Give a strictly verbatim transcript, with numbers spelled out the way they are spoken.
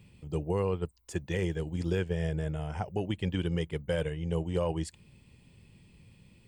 the world of today that we live in and uh, how, what we can do to make it better. You know, we always